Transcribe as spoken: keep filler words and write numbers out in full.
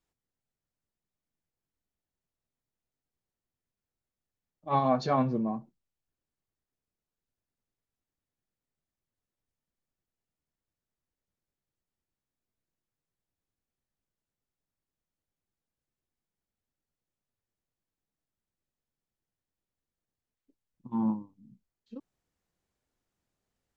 啊，这样子吗？嗯，